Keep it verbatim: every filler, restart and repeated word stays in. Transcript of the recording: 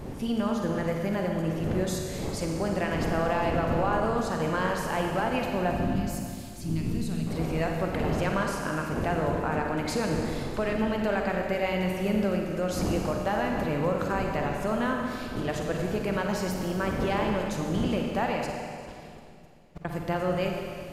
Vecinos de una decena de municipios se encuentran a esta hora evacuados. Además, hay varias poblaciones sin acceso a electricidad porque las llamas han afectado a la conexión. Por el momento, la carretera N ciento veintidós sigue cortada entre Borja y Tarazona y la superficie quemada se estima ya en ocho mil hectáreas. Afectado de